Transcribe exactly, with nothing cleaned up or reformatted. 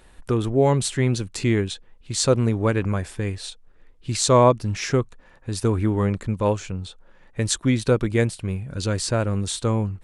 Those warm streams of tears, he suddenly wetted my face. He sobbed and shook as though he were in convulsions, and squeezed up against me as I sat on the stone.